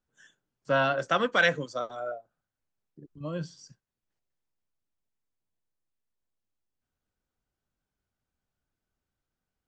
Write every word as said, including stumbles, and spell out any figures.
O sea, está muy parejo, o sea, no es.